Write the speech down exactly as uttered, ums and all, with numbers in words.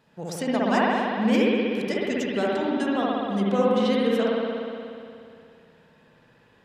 Bon, c'est normal, mais peut-être que tu peux attendre demain. On n'est pas obligé de le faire